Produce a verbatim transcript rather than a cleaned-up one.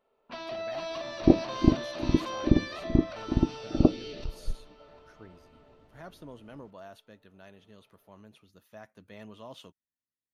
Crazy. Perhaps the most memorable aspect of Nine Inch Nails' performance was the fact the band was also